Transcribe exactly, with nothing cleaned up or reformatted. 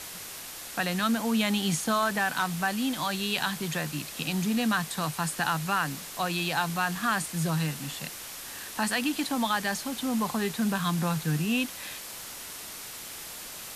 بله، نام او یعنی عیسی در اولین آیه عهد جدید که انجیل متی فصل اول آیه اول هست ظاهر میشه. پس اگه کتاب مقدس هاتون رو با خودتون به همراه دارید،